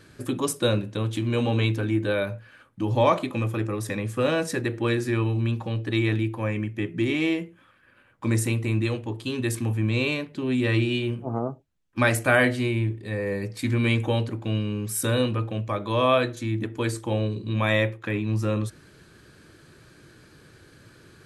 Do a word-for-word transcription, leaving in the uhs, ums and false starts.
fui gostando. Então, eu tive meu momento ali da, do rock, como eu falei pra você na infância. Depois eu me encontrei ali com a M P B, comecei a entender um pouquinho desse movimento. E aí, Aham. mais tarde, eh, tive o meu encontro com samba, com pagode. Depois, com uma época e uns anos